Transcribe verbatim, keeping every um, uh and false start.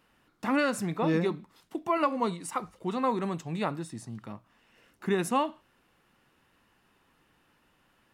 당연하지 않습니까? 예. 이게 폭발나고 막 고장나고 이러면 전기가 안 될 수 있으니까. 그래서